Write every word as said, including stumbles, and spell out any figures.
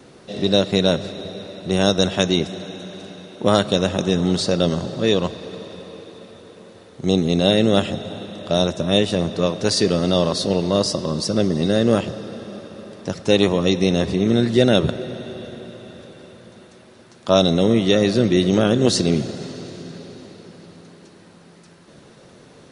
بلا خلاف لهذا الحديث، وهكذا حديث أم سلمة غيره من إناء واحد. قالت عائشة: كنت أغتسل أنا ورسول الله صلى الله عليه وسلم من إناء واحد تختلف أيدينا فيه من الجنابة. قال النووي: جائز بإجماع المسلمين.